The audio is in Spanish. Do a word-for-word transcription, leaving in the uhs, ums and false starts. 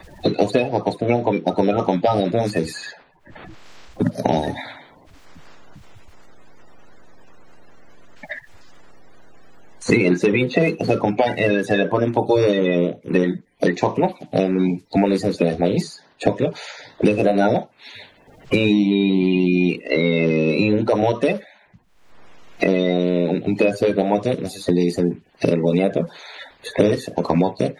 Ustedes acostumbran a comerlo con pan, entonces. Oh. Sí, el ceviche, o sea, con pan, eh, se le pone un poco de, de el choclo, um, ¿cómo le dicen ustedes? Maíz, choclo, desgranado, y, eh, y un camote, eh, un pedazo de camote, no sé si le dicen el boniato, ustedes, o camote,